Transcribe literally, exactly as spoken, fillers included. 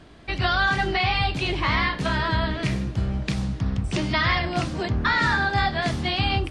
We're gonna make it happen. Tonight we'll put